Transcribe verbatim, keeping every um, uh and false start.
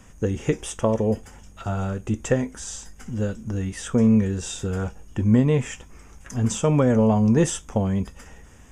The hips throttle uh, detects that the swing is uh, diminished, and somewhere along this point